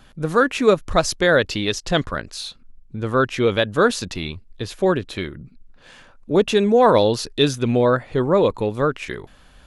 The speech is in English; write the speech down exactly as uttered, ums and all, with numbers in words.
The virtue of prosperity is temperance. The virtue of adversity is fortitude. Which in morals is the more heroical virtue?